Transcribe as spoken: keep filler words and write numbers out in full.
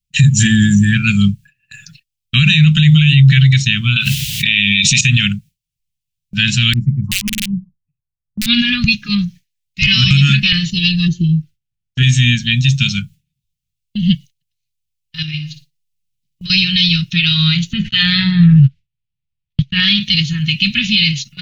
Sí, sí, sí, tienes razón. Ahora hay una película de Jim Carrey que se llama eh, Sí, señor. Entonces él solo dice que sí. No, no lo ubico, pero no, yo no, creo que va a ser algo así. Sí, sí, es bien chistoso. A ver, voy una yo, pero esta está, está interesante. ¿Qué prefieres?